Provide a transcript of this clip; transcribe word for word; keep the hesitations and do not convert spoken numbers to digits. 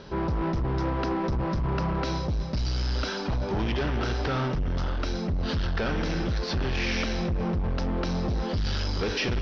Půjdeme tam, kam chceš. Večer